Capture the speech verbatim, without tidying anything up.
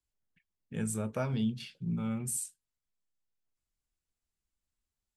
Exatamente. Nossa.